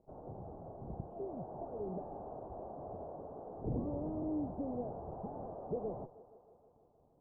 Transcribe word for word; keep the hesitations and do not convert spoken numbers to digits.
fighting back. Losing it.